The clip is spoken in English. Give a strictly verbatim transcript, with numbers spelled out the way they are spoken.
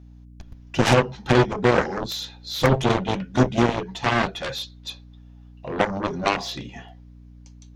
To help pay the bills, Salter did Goodyear tire tests, along with Marcy.